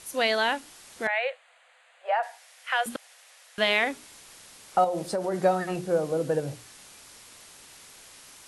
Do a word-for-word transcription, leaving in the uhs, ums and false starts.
Venezuela, right? Yep. How's the there? Oh, so we're going through a little bit of